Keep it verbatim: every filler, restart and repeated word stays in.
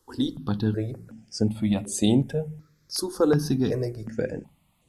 Lithium-Batterien sind für Jahrzehnte zuverlässige Energiequellen.